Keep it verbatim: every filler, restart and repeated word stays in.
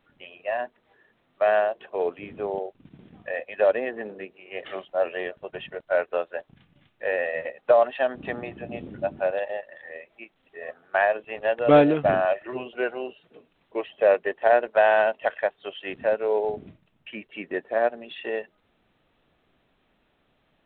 نیت و تولید و اداره زندگی روزمره خودش بپردازه. دانش هم که میدونید بالاخره هیچ مرزی نداره بله. و روز به روز گسترده تر و تخصصی تر و پیچیده تر میشه